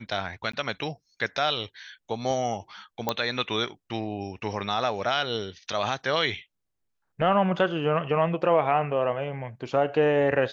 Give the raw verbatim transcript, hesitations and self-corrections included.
Ta- Cuéntame tú, ¿qué tal? ¿Cómo, cómo está yendo tu, tu, tu jornada laboral? ¿Trabajaste hoy? No, no, muchachos, yo no, yo no ando trabajando ahora mismo. Tú sabes que